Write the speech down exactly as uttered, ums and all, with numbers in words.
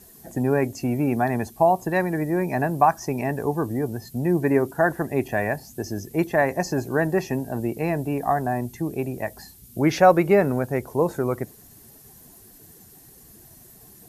To Newegg T V, my name is Paul. Today I'm going to be doing an unboxing and overview of this new video card from H I S. This is H I S's rendition of the A M D R nine two eighty X. We shall begin with a closer look at